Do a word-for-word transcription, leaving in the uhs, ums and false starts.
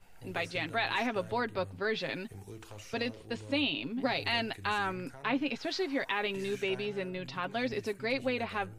and by Jan Brett. I have a board book version, but it's the same. Right. And um, I think, especially if you're adding new babies and new toddlers, it's a great way to have